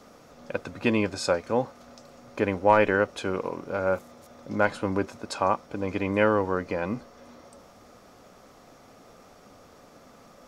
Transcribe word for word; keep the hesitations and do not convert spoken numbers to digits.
at the beginning of the cycle, getting wider up to uh, maximum width at the top, and then getting narrower again.